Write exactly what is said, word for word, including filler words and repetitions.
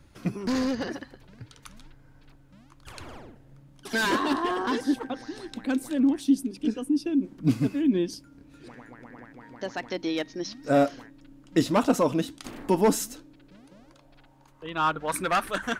Wo kannst du denn hochschießen? Ich krieg das nicht hin. Der will nicht. Das sagt er dir jetzt nicht. Äh, ich mach das auch nicht bewusst. Rena, du brauchst eine Waffe.